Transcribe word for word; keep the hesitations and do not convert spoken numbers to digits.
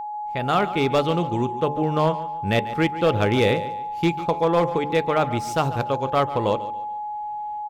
সেনাৰ কেইবাজনো গুৰুত্বপূৰ্ণ নেতৃত্বধাৰীয়ে শিখসকলৰ সৈতে কৰা বিশ্বাসঘাতকতাৰ ফলত